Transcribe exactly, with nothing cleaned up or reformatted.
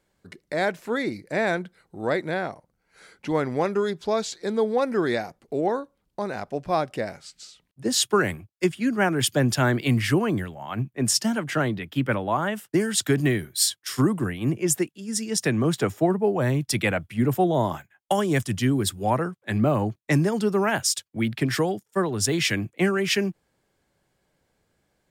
ad-free and right now. Join Wondery Plus in the Wondery app or on Apple Podcasts. This spring, if you'd rather spend time enjoying your lawn instead of trying to keep it alive, there's good news. TruGreen is the easiest and most affordable way to get a beautiful lawn. All you have to do is water and mow, and they'll do the rest. Weed control, fertilization, aeration.